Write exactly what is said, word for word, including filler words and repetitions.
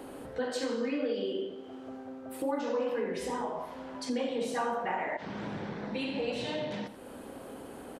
but to really forge a way for yourself, to make yourself better. Be patient.